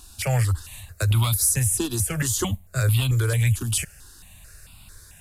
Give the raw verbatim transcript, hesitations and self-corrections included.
échanges doivent cesser. Les solutions viennent de l'agriculture.